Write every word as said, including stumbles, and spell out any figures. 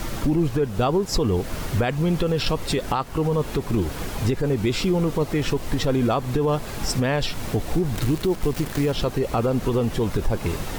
পুরুষদের ডাবলস হল ব্যাডমিন্টনের সবচেয়ে আক্রমণাত্মক রূপ, যেখানে বেশি অনুপাতে শক্তিশালী লাফ দেওয়া, স্ম্যাশ ও খুব দ্রুত প্রতিক্রিয়ার সাথে আদান প্রদান চলতে থাকে।